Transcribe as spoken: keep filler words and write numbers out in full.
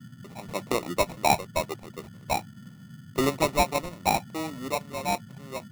장사표 유럽연합